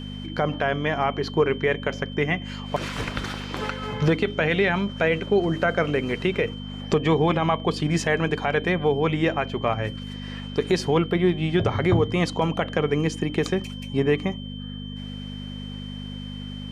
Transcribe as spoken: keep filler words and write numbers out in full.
कम time में आप इसको रिपेयर कर सकते हैं। और देखिए पहले हम पैंट को उल्टा कर लेंगे, ठीक है। तो जो होल हम आपको सीधी साइड में दिखा रहे थे वो होल ये आ चुका है। तो इस होल पे जो ये जो धागे होते हैं इसको हम कट कर देंगे इस तरीके से, ये देखें।